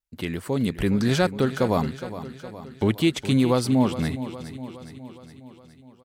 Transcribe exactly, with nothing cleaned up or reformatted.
телефоне принадлежат только вам. Утечки невозможны.